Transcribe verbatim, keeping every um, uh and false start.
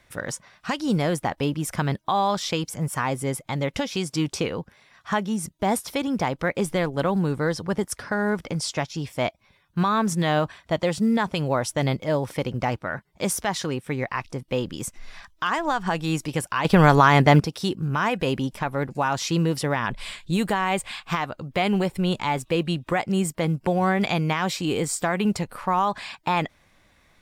Huggy knows that babies come in all shapes and sizes, and their tushies do too. Huggy's best-fitting diaper is their Little Movers with its curved and stretchy fit. Moms know that there's nothing worse than an ill-fitting diaper, especially for your active babies. I love Huggies because I can rely on them to keep my baby covered while she moves around. You guys have been with me as baby Brittany's been born, and now she is starting to crawl, and